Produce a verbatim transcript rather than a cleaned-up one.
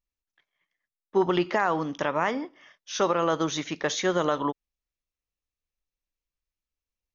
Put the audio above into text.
Publicà un treball sobre la dosificació de la glucosa.